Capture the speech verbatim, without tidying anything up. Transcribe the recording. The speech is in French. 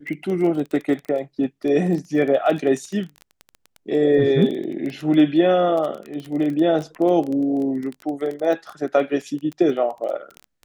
depuis toujours, j'étais quelqu'un qui était, je dirais, agressif. Et Mhm. je voulais bien, je voulais bien un sport où je pouvais mettre cette agressivité, genre. euh,